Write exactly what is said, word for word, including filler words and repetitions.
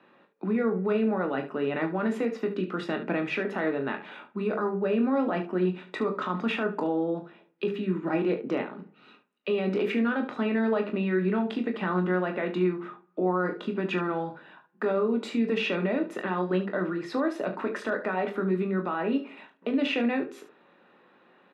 we are way more likely, and I want to say it's fifty percent, but I'm sure it's higher than that. We are way more likely to accomplish our goal if you write it down. And if you're not a planner like me, or you don't keep a calendar like I do, or keep a journal, go to the show notes and I'll link a resource, a quick start guide for moving your body. In the show notes,